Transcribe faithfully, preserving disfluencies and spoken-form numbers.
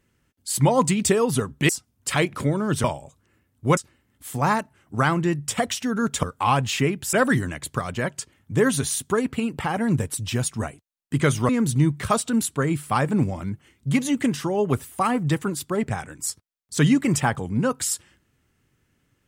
Small details are big, tight corners all. What's flat, rounded, textured, or, t- or odd shapes, ever your next project, there's a spray paint pattern that's just right. Because Rust-Oleum's new Custom Spray five in one gives you control with five different spray patterns. So you can tackle nooks,